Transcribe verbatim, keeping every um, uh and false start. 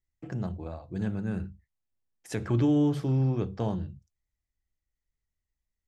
끝난 거야. 왜냐면은 진짜 교도소였던